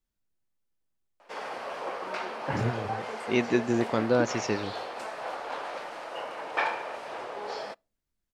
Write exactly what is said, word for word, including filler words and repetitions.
¿Y de- desde cuándo haces eso?